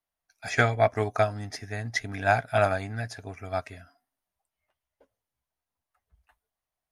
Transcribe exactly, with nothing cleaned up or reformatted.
Això va provocar un incident similar a la veïna Txecoslovàquia.